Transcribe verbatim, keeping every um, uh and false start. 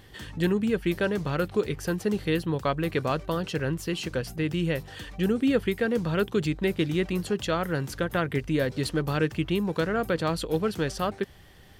जनूबी अफ्रीका ने भारत को एक सनसनीखेज मुकाबले के बाद पाँच रन से शिकस्त दे दी है। जनूबी अफ्रीका ने भारत को जीतने के लिए तीन सौ चार रन का टारगेट दिया, जिसमें भारत की टीम मुकर्ररा पचास ओवर्स में सात